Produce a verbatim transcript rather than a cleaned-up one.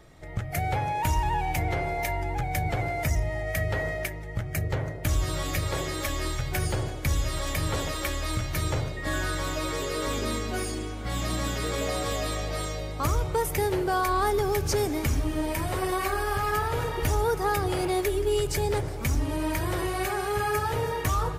ఆలోచన బోధాయన వివేచన